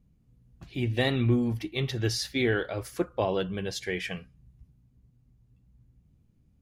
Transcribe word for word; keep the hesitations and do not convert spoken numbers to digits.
He then moved into the sphere of football administration.